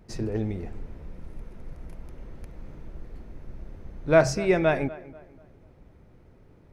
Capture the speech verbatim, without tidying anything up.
العلمية، لا سيما إن